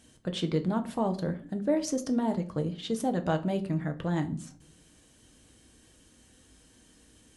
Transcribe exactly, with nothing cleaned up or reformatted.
But she did not falter, and very systematically she set about making her plans.